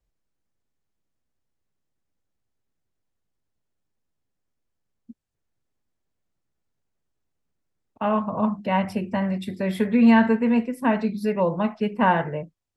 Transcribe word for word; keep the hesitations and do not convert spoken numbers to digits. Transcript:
Ah oh gerçekten de çok güzel. Şu dünyada demek ki sadece güzel olmak yeterli.